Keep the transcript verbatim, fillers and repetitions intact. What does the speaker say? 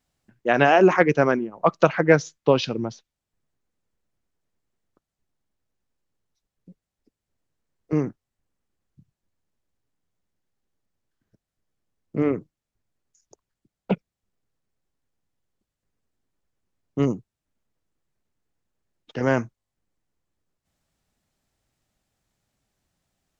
يعني اقل حاجه تمانية واكتر حاجه ستاشر مثلا. امم. امم. امم. تمام.